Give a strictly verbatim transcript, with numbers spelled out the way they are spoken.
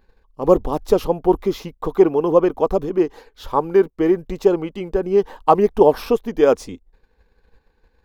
আমার বাচ্চা সম্পর্কে শিক্ষকের মনোভাবের কথা ভেবে সামনের পেরেন্ট টিচার মিটিংটা নিয়ে আমি একটু অস্বস্তিতে আছি।